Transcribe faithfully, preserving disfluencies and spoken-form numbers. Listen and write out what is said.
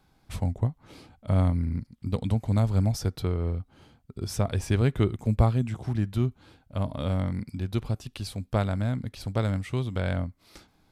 ou quoi. Euh, donc, donc on a vraiment cette euh, ça, et c'est vrai que comparer du coup les deux euh, euh, les deux pratiques qui sont pas la même qui sont pas la même chose, ben